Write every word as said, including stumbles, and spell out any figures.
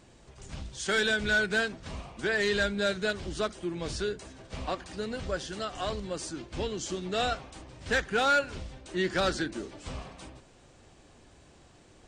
Söylemlerden ve eylemlerden uzak durması, aklını başına alması konusunda tekrar ikaz ediyoruz.